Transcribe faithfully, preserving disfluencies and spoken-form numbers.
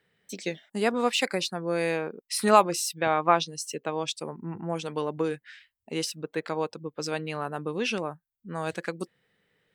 Я бы вообще, конечно, бы сняла бы с себя важности того, что м- можно было бы, если бы ты кого-то бы позвонила, она бы выжила. Но это как будто